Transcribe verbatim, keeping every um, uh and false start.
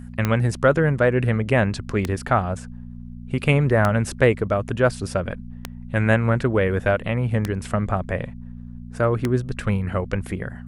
And when his brother invited him again to plead his cause, he came down and spake about the justice of it, and then went away without any hindrance from Pompey. So he was between hope and fear.